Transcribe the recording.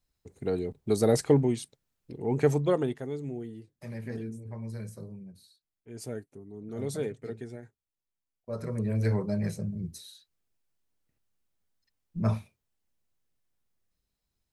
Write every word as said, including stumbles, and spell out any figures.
creo yo. Los Dallas Cowboys. Aunque el fútbol americano es muy, N F L es muy muy famoso en Estados Unidos. exacto. No, no lo Con sé, pero quizá. cuatro millones de Jordania están muertos. No,